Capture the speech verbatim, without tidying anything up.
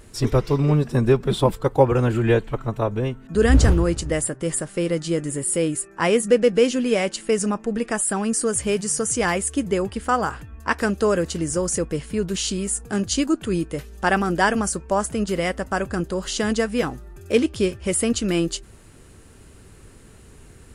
Sim, pra todo mundo entender, o pessoal fica cobrando a Juliette pra cantar bem. Durante a noite dessa terça-feira, dia dezesseis, a ex-B B B Juliette fez uma publicação em suas redes sociais que deu o que falar. A cantora utilizou seu perfil do X, antigo Twitter, para mandar uma suposta indireta para o cantor Xande Avião. Ele que, recentemente,